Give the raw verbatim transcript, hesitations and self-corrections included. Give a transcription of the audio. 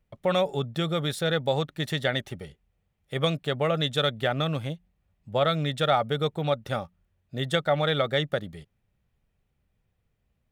ଆପଣ ଉଦ୍ୟୋଗ ବିଷୟରେ ବହୁତ କିଛି ଜାଣିଥିବେ ଏବଂ କେବଳ ନିଜର ଜ୍ଞାନ ନୁହେଁ ବରଂ ନିଜର ଆବେଗକୁ ମଧ୍ୟ ନିଜ କାମରେ ଲଗାଇପାରିବେ ।